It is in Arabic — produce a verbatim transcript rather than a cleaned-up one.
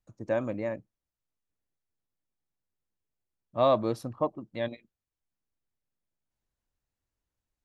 تتعمل يعني. اه بس نخطط يعني.